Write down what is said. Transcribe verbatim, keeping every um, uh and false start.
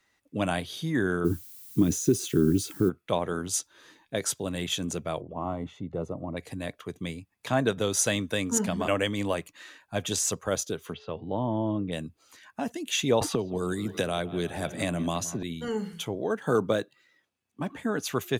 when I hear my sister's, her daughter's explanations about why she doesn't want to connect with me, kind of those same things mm-hmm. come up. You know what I mean? Like, I've just suppressed it for so long. And I think she also worried that I would have animosity mm. toward her. But my parents for fifty